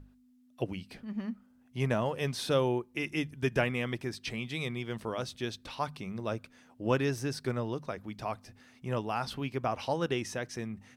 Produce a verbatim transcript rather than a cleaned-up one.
a week. Mm-hmm. You know, and so it, it the dynamic is changing, and even for us just talking, like, what is this going to look like? We talked, you know, last week about holiday sex, and